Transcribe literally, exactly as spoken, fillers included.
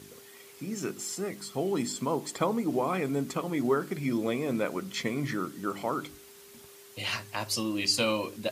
He's at six. Holy smokes. Tell me why, and then tell me where could he land that would change your, your heart. Yeah, absolutely. So the